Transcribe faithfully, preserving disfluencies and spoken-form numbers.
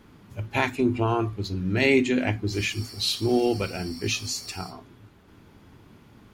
A packing plant was a major acquisition for a small but ambitious town.